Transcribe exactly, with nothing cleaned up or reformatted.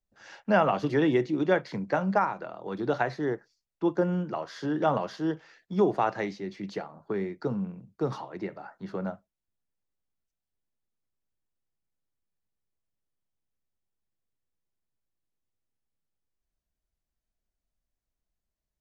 那样老师觉得也就有点挺尴尬的。我觉得还是多跟老师，让老师诱发他一些去讲，会更更好一点吧？你说呢？